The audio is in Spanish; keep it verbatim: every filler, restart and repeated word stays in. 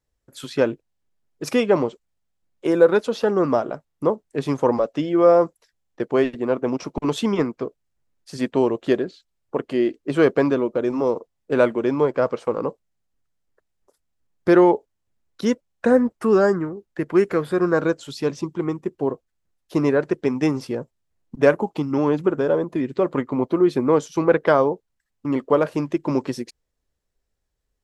social. Es que digamos, eh, la red social no es mala, ¿no? Es informativa, te puede llenar de mucho conocimiento, si, si tú lo quieres, porque eso depende del algoritmo, el algoritmo de cada persona, ¿no? Pero, ¿qué tanto daño te puede causar una red social simplemente por generar dependencia de algo que no es verdaderamente virtual? Porque como tú lo dices, no, eso es un mercado en el cual la gente como que se